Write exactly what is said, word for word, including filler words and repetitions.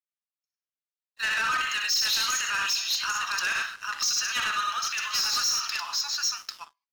La parole est à Monsieur Jean Sébaris, rapporteur, pour soutenir l'amendement numéro cent soixante-trois.